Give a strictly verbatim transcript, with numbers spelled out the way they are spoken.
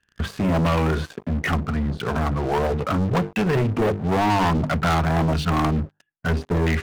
C M Os and companies around the world. Um, what do they get wrong about Amazon as they